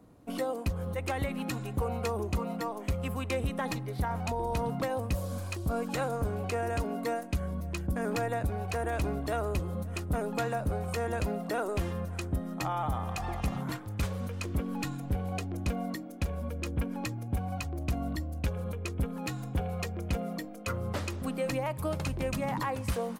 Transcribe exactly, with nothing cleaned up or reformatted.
Show, take a lady to the condo, condo. If we dey hit and she dey sharp more, bell. Oh yo, girl, um, girl, um, well, um, girl, um, do, um, girl, um, girl, um, do. Ah. We dey wear coat, we dey wear I S O.